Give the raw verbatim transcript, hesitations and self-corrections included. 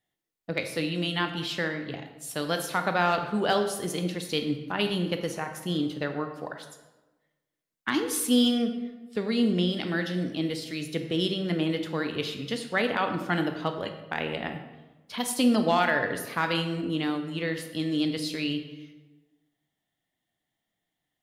Okay, so you may not be sure yet. So let's talk about who else is interested in fighting to get this vaccine to their workforce. I'm seeing three main emerging industries debating the mandatory issue just right out in front of the public by uh, testing the waters, having, you know, leaders in the industry